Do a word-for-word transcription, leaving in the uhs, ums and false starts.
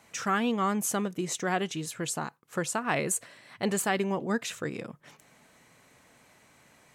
trying on some of these strategies for, si- for size and deciding what works for you.